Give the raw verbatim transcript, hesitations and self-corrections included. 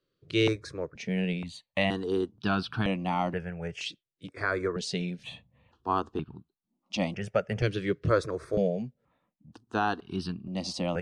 gigs, more opportunities, and it does create a narrative in which how you're received by other people changes. But in terms of your personal form, that isn't necessarily